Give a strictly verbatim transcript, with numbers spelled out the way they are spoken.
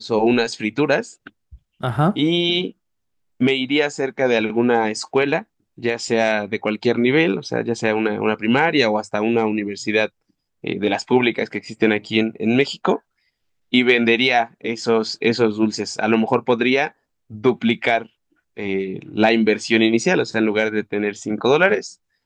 o unas frituras Ajá. y me iría cerca de alguna escuela, ya sea de cualquier nivel, o sea, ya sea una, una primaria o hasta una universidad eh, de las públicas que existen aquí en, en México, y vendería esos, esos dulces. A lo mejor podría duplicar eh, la inversión inicial, o sea, en lugar de tener cinco dólares,